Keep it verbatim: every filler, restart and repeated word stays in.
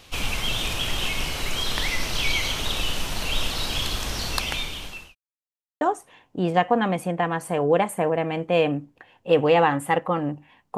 Y ya cuando me sienta más segura, seguramente eh, voy a avanzar con,